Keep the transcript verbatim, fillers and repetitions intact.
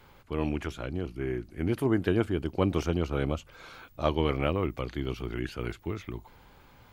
Fueron muchos años. De, en estos veinte años, fíjate cuántos años además ha gobernado el Partido Socialista después, loco.